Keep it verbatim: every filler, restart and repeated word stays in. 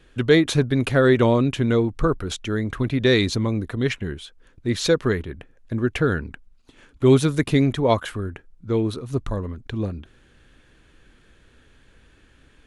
Debates had been carried on to no purpose during twenty days among the commissioners. They separated and returned, those of the king to Oxford, those of the Parliament to London.